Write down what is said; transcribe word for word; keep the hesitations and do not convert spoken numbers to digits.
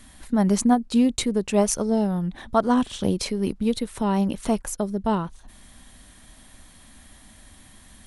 improvement is not due to the dress alone, but largely to the beautifying effects of the bath.